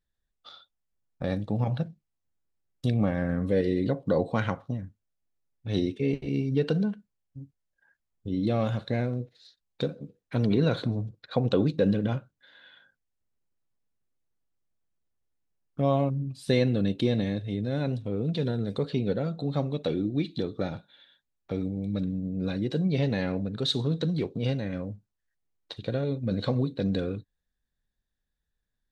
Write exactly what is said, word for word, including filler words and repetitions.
thì anh cũng không thích. Nhưng mà về góc độ khoa học nha, thì cái giới tính đó, thì do thật ra cái, anh nghĩ là không, không tự quyết định được đó. Có gen đồ này kia nè thì nó ảnh hưởng, cho nên là có khi người đó cũng không có tự quyết được là ừ mình là giới tính như thế nào, mình có xu hướng tính dục như thế nào, thì cái đó mình không quyết định được.